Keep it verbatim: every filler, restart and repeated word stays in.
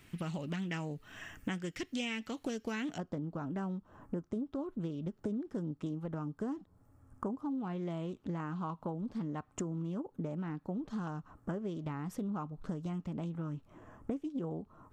Và hội ban đầu mà người khách gia có quê quán ở tỉnh Quảng Đông được tiếng tốt vì đức tính cần kiệm và đoàn kết. Cũng không ngoại lệ là họ cũng thành lập chùa miếu để mà cúng thờ, bởi vì đã sinh hoạt một thời gian tại đây rồi. Lấy ví dụ,